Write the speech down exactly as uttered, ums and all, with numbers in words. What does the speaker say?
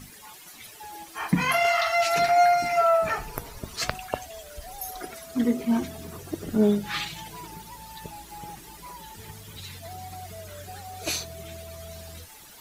देखिए